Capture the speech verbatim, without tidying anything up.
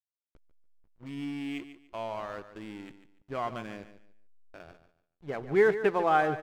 we are the dominant. Uh, yeah, we're civilized.